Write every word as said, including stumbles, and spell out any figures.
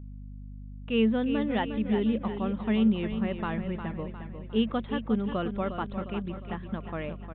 কেইজনমান ৰাতি বিয়লি অকলশৰে নিৰ্ভয়ে পাৰ হৈ যাব, এই কথা কোনো গল্পৰ পাঠকে বিশ্বাস নকৰে।